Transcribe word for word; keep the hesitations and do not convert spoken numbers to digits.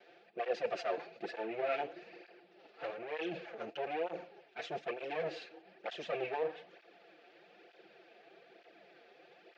Mañana ha pasado, que se lo diga a Manuel, a Antonio, a sus familias, a sus amigos.